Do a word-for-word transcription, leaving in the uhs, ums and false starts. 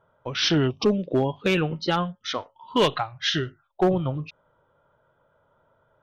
是中国黑龙江省鹤岗市工农局